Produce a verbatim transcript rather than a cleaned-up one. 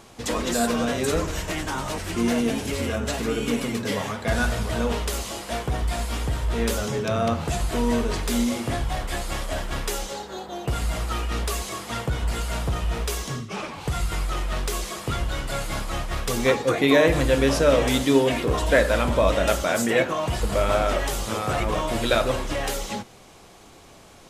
Kalau tidak ada air di dalam sebelum itu kita buat makanan sama lauk. Okay, alhamdulillah, syukur rezeki. Okay, okay guys, macam biasa video untuk strike tak nampak, tak dapat ambil ya, sebab uh, waktu gelap tu.